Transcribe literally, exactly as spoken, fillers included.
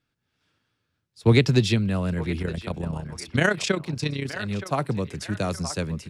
So we'll get to the Jim Nill interview we'll here in a couple of moments. Merrick Show continues, and he'll talk about the two thousand seventeen